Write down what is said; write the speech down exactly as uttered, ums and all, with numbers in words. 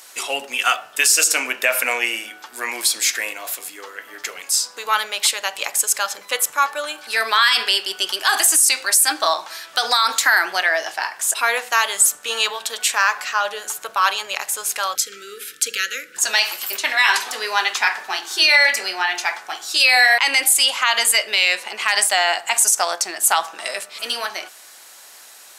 hold me up. This system would definitely remove some strain off of your, your joints. We want to make sure that the exoskeleton fits properly. Your mind may be thinking, oh, this is super simple, but long term, what are the effects? Part of that is being able to track how does the body and the exoskeleton move together. So Mike, if you can turn around, do we want to track a point here? Do we want to track a point here? And then see how does it move and how does the exoskeleton itself move? Anyone that